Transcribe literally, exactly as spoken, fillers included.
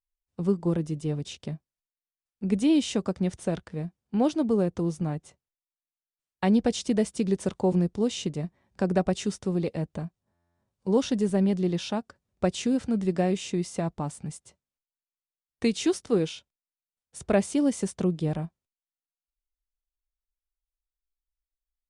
В их городе девочки. Где еще, как не в церкви, можно было это узнать? Они почти достигли церковной площади, когда почувствовали это. Лошади замедлили шаг, почуяв надвигающуюся опасность. «Ты чувствуешь?» – спросила сестру Гера.